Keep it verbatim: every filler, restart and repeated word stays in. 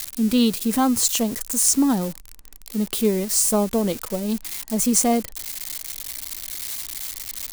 Indeed, he found strength to smile, in a curious, sardonic way, as he said,